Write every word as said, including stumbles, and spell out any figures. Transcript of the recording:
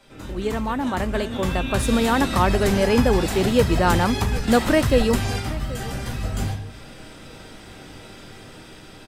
உயரமான மரங்களை கொண்ட பசுமையான காடுகள் நிறைந்த ஒரு பெரிய விதானம் நொக்ரெக்கையும்